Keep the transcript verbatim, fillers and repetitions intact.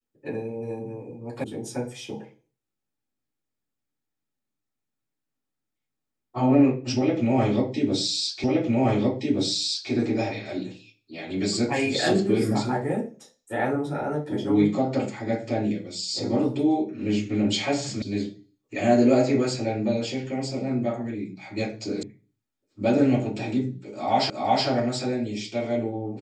آه، ما كانش إنسان في الشغل. هو انا مش بقول لك ان هو هيغطي بس بقول لك ان هو هيغطي بس كده كده هيقلل، يعني بالذات في السوفت هيقلل وير في مثلا. حاجات، يعني أنا مثلا أنا كشغل. ويكتر في حاجات تانية، بس يعني برضو مش بن- مش حاسس بالنسبة. يعني انا دلوقتي مثلا بقى شركة مثلا بعمل حاجات، بدل ما كنت هجيب عشرة عشرة مثلا يشتغلوا